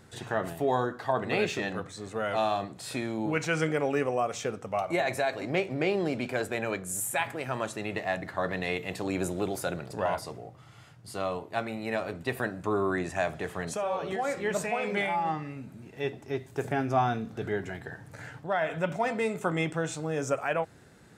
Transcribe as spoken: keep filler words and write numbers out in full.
to carbonate. for carbonation purposes, right? Um, to which isn't going to leave a lot of shit at the bottom. Yeah, exactly. Ma mainly because they know exactly how much they need to add to carbonate and to leave as little sediment as right. possible. So, I mean, you know, different breweries have different. So you're, point, you're saying being, um, it it depends on the beer drinker, right? The point being, for me personally, is that I don't